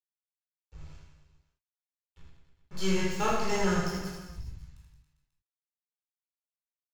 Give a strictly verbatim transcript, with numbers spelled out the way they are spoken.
девятьсот двенадцать.